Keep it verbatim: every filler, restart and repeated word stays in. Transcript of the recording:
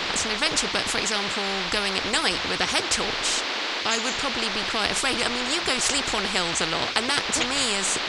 it's an adventure, but for example, going at night with a head torch, I would probably be quite afraid. I mean, you go sleep on hills a lot, and that to me is